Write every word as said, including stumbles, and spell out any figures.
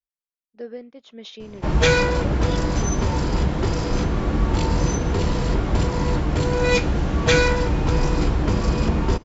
The vintage machinery was polished.